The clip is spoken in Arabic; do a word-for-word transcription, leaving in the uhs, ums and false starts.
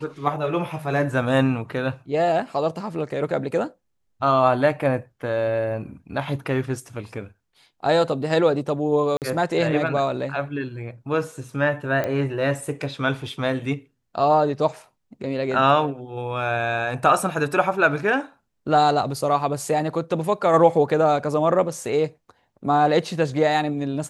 كنت بحضر لهم حفلات زمان وكده. ياه، حضرت حفله الكايروكي قبل كده؟ اه لا، كانت آه، ناحية كايو فيستيفال كده. ايوه، طب دي حلوه دي. طب كانت وسمعت ايه هناك بقى تقريبا ولا ايه؟ قبل اللي بص سمعت بقى ايه اللي هي السكة شمال في شمال دي. اه، دي تحفه، جميله جدا. اه، وانت اصلا حضرت له حفلة قبل كده؟ لا لا، بصراحه بس يعني كنت بفكر اروح وكده كذا مره، بس ايه، ما لقيتش تشجيع يعني من الناس